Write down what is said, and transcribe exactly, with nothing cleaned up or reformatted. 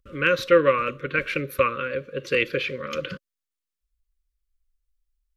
Master Rod, Protection five. It's a fishing rod.